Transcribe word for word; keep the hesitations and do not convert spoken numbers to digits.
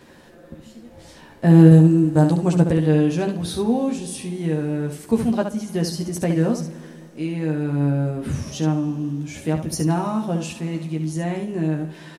Euh, ben donc moi je m'appelle Joanne Rousseau, je suis euh, cofondatrice de la société Spiders et euh, j'ai un, je fais un peu de scénar, je fais du game design, euh,